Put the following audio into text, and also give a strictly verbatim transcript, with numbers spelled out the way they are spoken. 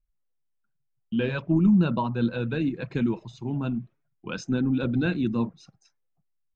لا يقولون بعد الآباء أكلوا حصرما وأسنان الأبناء ضرست.